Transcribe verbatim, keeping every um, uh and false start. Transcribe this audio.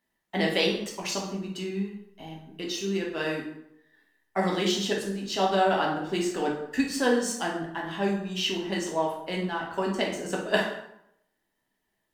an event or something we do. Um, it's really about our relationships with each other and the place God puts us and and how we show His love in that context. It's a